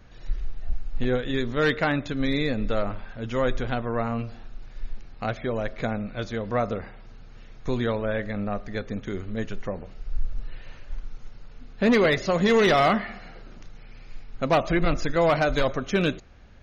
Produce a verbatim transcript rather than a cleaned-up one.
You're, you're very kind to me, and uh, a joy to have around. I feel I can, as your brother, pull your leg and not to get into major trouble. Anyway, so here we are. About three months ago, I had the opportunity